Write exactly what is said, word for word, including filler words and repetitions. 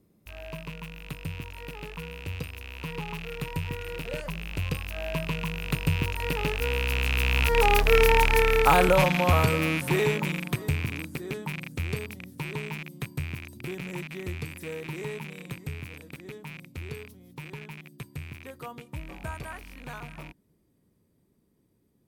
Àlọ́mọ àròsé mi, gbé méjèèjì tẹ̀lé mi. They call me international.